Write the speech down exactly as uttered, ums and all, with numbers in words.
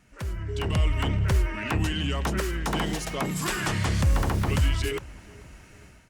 Balvin, Willie Williams, Kingston,